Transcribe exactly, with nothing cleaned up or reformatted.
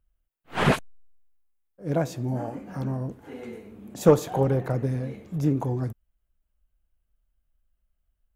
江良市もあの少子高齢化で人口が